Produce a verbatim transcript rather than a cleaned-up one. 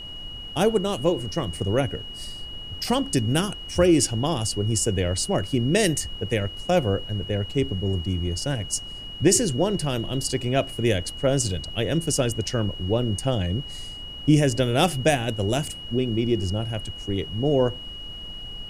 I would not vote for Trump, for the record. Trump did not praise Hamas when he said they are smart. He meant that they are clever and that they are capable of devious acts. This is one time I'm sticking up for the ex-president. I emphasize the term one time. He has done enough bad. The left-wing media does not have to create more.